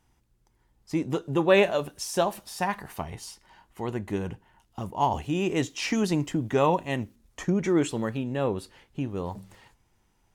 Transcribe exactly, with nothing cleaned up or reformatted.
See, the, the way of self-sacrifice for the good of all. He is choosing to go and to Jerusalem where he knows he will